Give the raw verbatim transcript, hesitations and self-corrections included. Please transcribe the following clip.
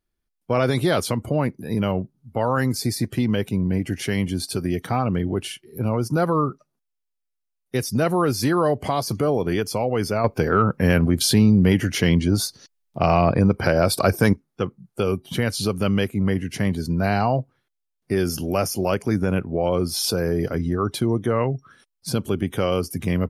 But I think, yeah, at some point, you know, barring C C P making major changes to the economy, which, you know, is never, it's never a zero possibility. It's always out there. And we've seen major changes uh, in the past. I think the, the chances of them making major changes now is less likely than it was, say, a year or two ago, simply because the game of